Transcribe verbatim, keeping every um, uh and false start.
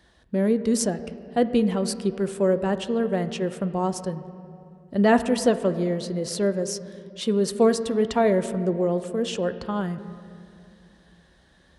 Mary Dusak had been housekeeper for a bachelor rancher from Boston, and after several years in his service, she was forced to retire from the world for a short time.